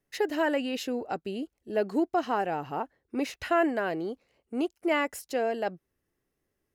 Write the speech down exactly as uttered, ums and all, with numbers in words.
औषधालयेषु अपि लघूपहाराः, मिष्टान्नानि, निक् न्याक्स् च लभ्यन्ते।